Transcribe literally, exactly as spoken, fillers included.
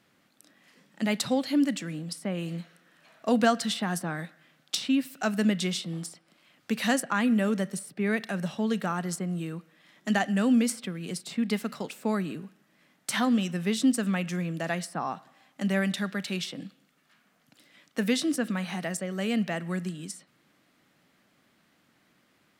And I told him the dream, saying, O Belteshazzar, chief of the magicians, because I know that the Spirit of the Holy God is in you, and that no mystery is too difficult for you, tell me the visions of my dream that I saw, and their interpretation. The visions of my head as I lay in bed were these.